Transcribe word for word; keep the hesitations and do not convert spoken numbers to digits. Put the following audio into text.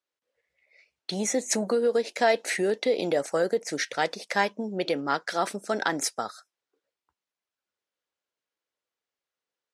Diese Zugehörigkeit führte in der Folge zu Streitigkeiten mit dem Markgrafen von Ansbach.